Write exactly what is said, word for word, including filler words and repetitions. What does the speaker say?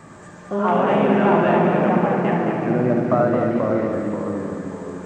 Ahora y en la hora de nuestra muerte. Amén. Gloria al Padre, al Hijo y al Espíritu Santo.